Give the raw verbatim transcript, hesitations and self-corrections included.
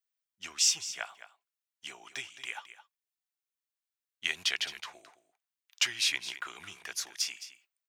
有信仰，有力量。沿着征途，追寻你革命的足迹。